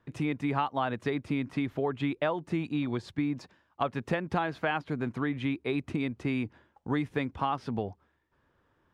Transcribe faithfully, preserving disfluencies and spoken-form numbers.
A T and T hotline. It's A T and T four G L T E with speeds up to ten times faster than three G. A T and T, rethink possible.